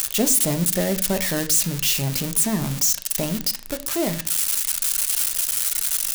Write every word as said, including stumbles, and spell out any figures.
Just then Fairyfoot heard some enchanting sounds, faint but clear.